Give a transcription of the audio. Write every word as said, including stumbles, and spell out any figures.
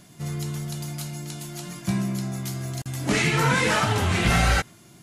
We were young.